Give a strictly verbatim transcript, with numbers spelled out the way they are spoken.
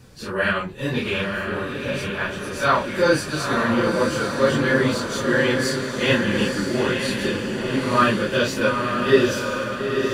around in the game before the Pepsi patches this out, because this is going to give you a bunch of legendaries, experience, and unique rewards. Keep in mind, Bethesda is